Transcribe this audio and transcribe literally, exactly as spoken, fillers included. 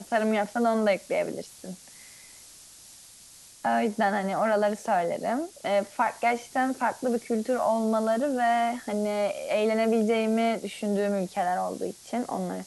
tasarım yapsan onu da ekleyebilirsin. O yüzden hani oraları söylerim. E, fark, gerçekten farklı bir kültür olmaları ve hani eğlenebileceğimi düşündüğüm ülkeler olduğu için onları